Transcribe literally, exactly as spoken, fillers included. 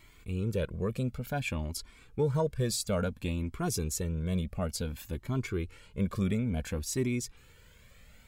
aimed at working professionals will help his startup gain presence in many parts of the country, including metro cities,